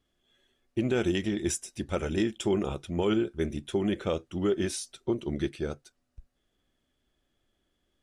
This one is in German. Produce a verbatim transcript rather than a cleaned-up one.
In der Regel ist die Paralleltonart Moll, wenn die Tonika Dur ist und umgekehrt.